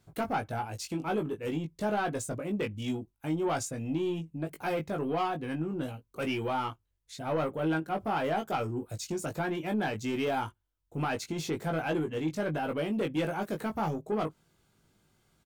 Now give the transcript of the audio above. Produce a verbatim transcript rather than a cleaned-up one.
Kafa ta a cikin alif ɗari tara da saba'in da biyu, an yi wasanni na ƙayatarwa da na nuna ƙwarewa. Sha'awar ƙwallon ƙafa ya ƙaru a cikin tsakanin 'yan Najeriya, kuma a cikin shekarar alif ɗari tara da arba'in da biyar aka kafa hukumar